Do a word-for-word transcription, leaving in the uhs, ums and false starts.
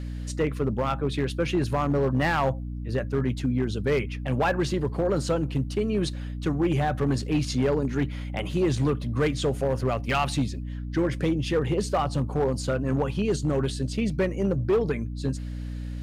stake for the Broncos here, especially as Von Miller now is at thirty-two years of age. And wide receiver Courtland Sutton continues to rehab from his A C L injury, and he has looked great so far throughout the offseason. George Paton shared his thoughts on Courtland Sutton and what he has noticed since he's been in the building since